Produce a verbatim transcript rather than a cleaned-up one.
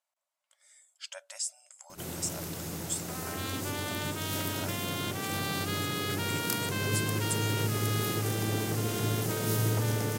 Stattdessen wurde das andere Russland eingeführt.